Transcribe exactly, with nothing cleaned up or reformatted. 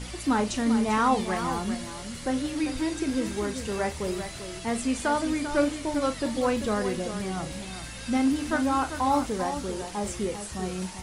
It's my turn now, Ram. But he repented his words directly, as he saw the reproachful look the boy darted at him. Then he forgot all directly, as he exclaimed,